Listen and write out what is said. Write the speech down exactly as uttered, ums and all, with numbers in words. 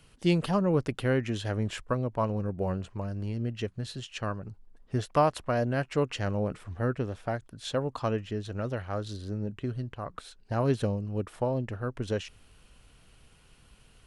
The encounter with the carriages having sprung upon Winterbourne's mind the image of Missus Charman, his thoughts by a natural channel went from her to the fact that several cottages and other houses in the two Hintocks, now his own, would fall into her possession.